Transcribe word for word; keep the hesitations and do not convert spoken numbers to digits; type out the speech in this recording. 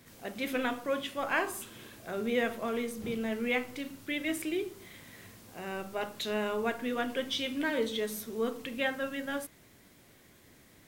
a different approach for us. Uh, we have always been uh, reactive previously, uh, but uh, what we want to achieve now is just work together with us.